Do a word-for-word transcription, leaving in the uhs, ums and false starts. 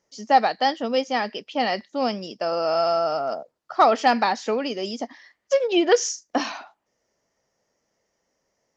是再把单纯魏仙儿给骗来做你的靠山，把手里的遗产，这女的是啊。